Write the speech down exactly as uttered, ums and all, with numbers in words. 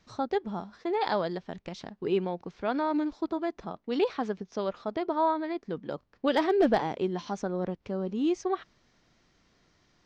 خطيبها خناقة ولا فركشة، وايه موقف رنا من خطوبتها، وليه حذفت صور خطيبها وعملت له بلوك، والاهم بقى ايه اللي حصل ورا الكواليس ومح